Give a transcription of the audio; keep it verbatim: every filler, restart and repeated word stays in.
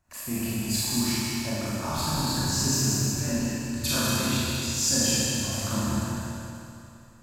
Thinking is crucial, and with obstacles consistent and determination is essential in overcoming them.